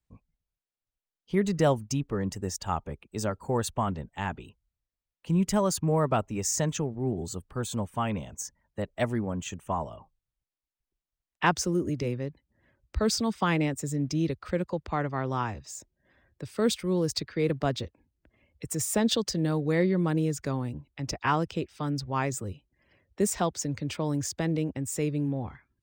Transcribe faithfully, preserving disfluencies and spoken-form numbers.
Here to delve deeper into this topic is our correspondent, Abby. Can you tell us more about the essential rules of personal finance that everyone should follow? Absolutely, David. Personal finance is indeed a critical part of our lives. The first rule is to create a budget. It's essential to know where your money is going and to allocate funds wisely. This helps in controlling spending and saving more.